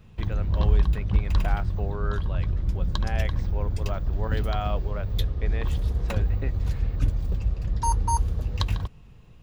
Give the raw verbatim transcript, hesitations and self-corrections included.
because I'm always thinking in fast forward, like what's next, what, what do I have to worry about, what do I have to get finished. So